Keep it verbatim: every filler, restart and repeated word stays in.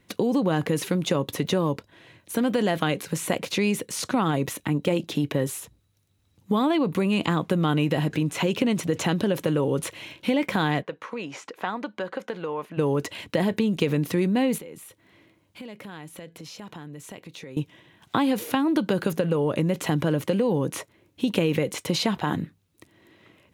all the workers from job to job. Some of the Levites were secretaries, scribes, and gatekeepers. While they were bringing out the money that had been taken into the temple of the Lord, Hilkiah the priest found the book of the law of the Lord that had been given through Moses. Hilkiah said to Shaphan the secretary, "I have found the book of the law in the temple of the Lord." He gave it to Shaphan.